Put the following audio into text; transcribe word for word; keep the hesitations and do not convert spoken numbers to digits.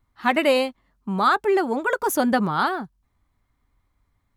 அடடே, மாப்பிள்ளை உங்களுக்கும் சொந்தமா?